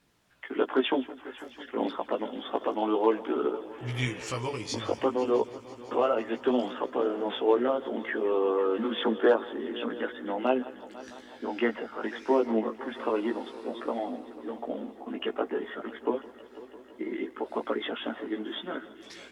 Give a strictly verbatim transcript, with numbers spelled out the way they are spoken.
que la pression. Parce que là, on sera pas dans, on sera pas dans le rôle de... Du favori, on sera pas dans le... Voilà, exactement, on sera pas dans ce rôle-là. Donc, euh, nous, si on perd, c'est, j'ai envie de dire, c'est normal. Si on gagne, ça sera l'exploit. Nous, on va plus travailler dans ce sens-là, en disant qu'on, qu'on est capable d'aller faire l'exploit. Et pourquoi pas aller chercher un seizième de finale.